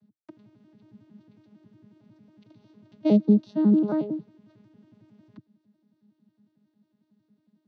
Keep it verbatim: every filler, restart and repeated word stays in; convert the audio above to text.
Пятница онлайн.